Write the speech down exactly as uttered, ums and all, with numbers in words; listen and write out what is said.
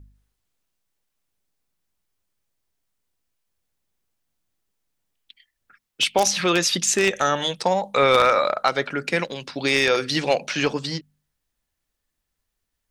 Je pense qu'il faudrait se fixer un montant euh, avec lequel on pourrait euh, vivre en plusieurs vies.